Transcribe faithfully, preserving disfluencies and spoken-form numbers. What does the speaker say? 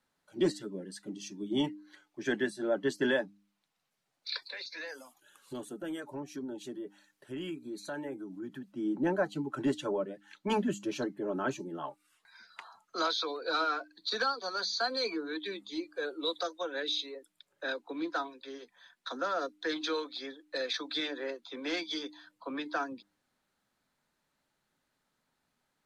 condition go is condition go in ku sho this la this le this le lo no so dan ye kong shu nang shi de teri gi san ne ge wi tu di nyang ga chim bu condition go de ning tu de sha ge lo na shu min lao la so uh ji dang ta la san ne ge wi tu di ge lo tak ba le shi kuomintang gi kala penjo gi shu ge re ti me gi kuomintang